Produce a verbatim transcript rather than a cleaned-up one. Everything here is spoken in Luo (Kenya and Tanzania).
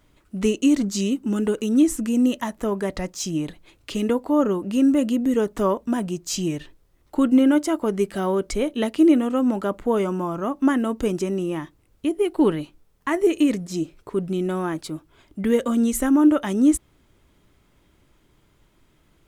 Dhi ir ji mondo inyisgi ni athoga tachier, kendo koro gin be gibiro tho ma gichier. Kudni nochako dhi kaote, lakini noromo gapuoyo moro ma nopenje niya, idhi kure? Adhi ir ji, kudni nowacho. Dwe onyisa mondo anyis